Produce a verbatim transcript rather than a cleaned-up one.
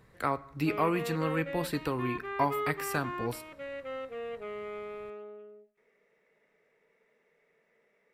out the original repository of examples